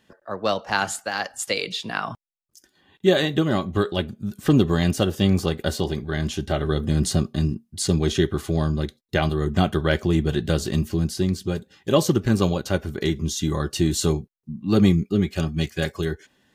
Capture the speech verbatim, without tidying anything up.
are well past that stage now. Yeah, and don't get me wrong, like from the brand side of things, like I still think brands should tie to revenue in some in some way, shape, or form, like down the road, not directly, but it does influence things. But it also depends on what type of agency you are too. So let me let me kind of make that clear.